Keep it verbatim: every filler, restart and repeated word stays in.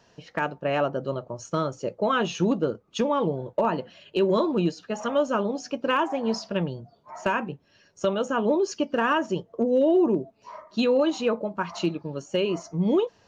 significado para ela da Dona Constância com a ajuda de um aluno. Olha, eu amo isso, porque são meus alunos que trazem isso para mim, sabe? São meus alunos que trazem o ouro que hoje eu compartilho com vocês, muito